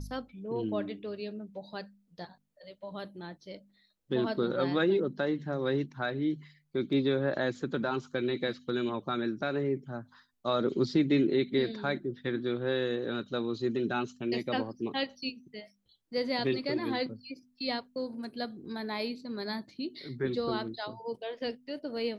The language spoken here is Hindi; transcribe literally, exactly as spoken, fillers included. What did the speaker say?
सब लोग ऑडिटोरियम में बहुत डांस करे, बहुत नाचे, बहुत बिल्कुल। मजा अब आया वही था। होता ही था, वही था ही, क्योंकि जो है ऐसे तो डांस करने का स्कूल में मौका मिलता नहीं था। और उसी दिन एक ये था हम्म। कि फिर जो है मतलब उसी दिन डांस करने का सब बहुत म... हर चीज से, जैसे आपने कहा बिल्कुल ना, हर बिल्कुल चीज की आपको मतलब मनाही से मना थी, जो बिल्कुल आप बिल्कुल। चाहो वो कर सकते हो, तो वही